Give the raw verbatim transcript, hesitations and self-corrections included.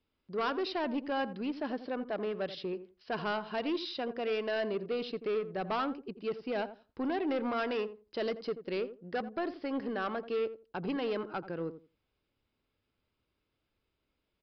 द्वादशाधिकद्विसहस्रं तमे वर्षे सः हरीश शङ्करेण निर्देशिते दबाङ्ग् इत्यस्य पुनर्निर्माणे चलच्चित्रे गब्बर् सिङ्घ् नामके अभिनयम् अकरोत्।